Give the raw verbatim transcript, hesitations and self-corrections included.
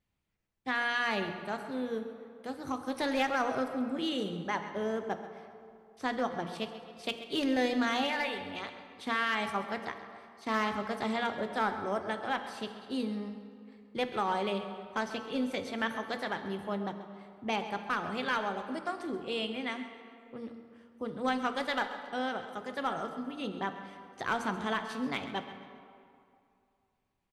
ใช่ก็คือก็คือเขาก็จะเรียกเราว่าเออคุณผู้หญิงแบบเออแบบสะดวกแบบเช็คเช็คอินเลยไหมอะไรอย่างเงี้ยใช่เขาก็จะใช่เขาก็จะให้เราเออจอดรถแล้วก็แบบเช็คอินเรียบร้อยเลยพอเช็คอินเสร็จใช่ไหมเขาก็จะแบบมีคนแบบแบกกระเป๋าให้เราอะเราก็ไม่ต้องถือเองด้วยนะคุณคุณอ้วนเขาก็จะแบบเออแบบเขาก็จะบอกเราว่าคุณผู้หญิงแบบจะเอาสัมภาระชิ้นไหนแบบ